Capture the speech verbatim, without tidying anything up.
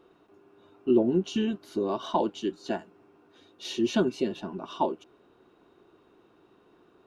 龙之则号志站，石胜线上的号志。